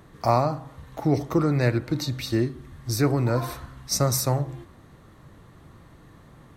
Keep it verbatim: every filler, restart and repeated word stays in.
A cours Colonel Petitpied, zéro neuf, cinq cents.